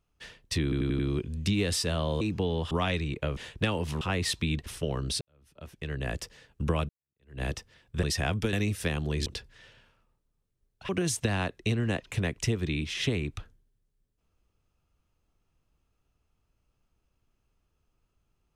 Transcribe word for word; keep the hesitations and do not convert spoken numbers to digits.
to D S L, cable, variety of now of high-speed forms of, of internet, broadband internet that we have, but many families don't. How does that internet connectivity shape